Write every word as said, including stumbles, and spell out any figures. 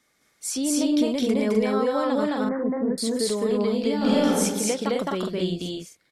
Syin akken ad d-nawi awal ɣef wamek ara nesfru ilelli deg tsekla taqbaylit.